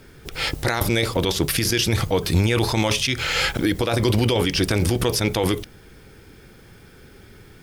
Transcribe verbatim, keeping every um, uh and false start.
prawnych, od osób fizycznych, od nieruchomości, podatek od budowli, czyli ten dwuprocentowy.